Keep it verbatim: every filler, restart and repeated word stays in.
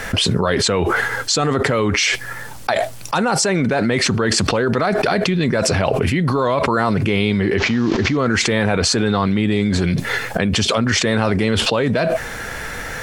right? So son of a coach. I, I'm not saying that, that makes or breaks a player, but I, I do think that's a help. If you grow up around the game, if you if you understand how to sit in on meetings and and just understand how the game is played, that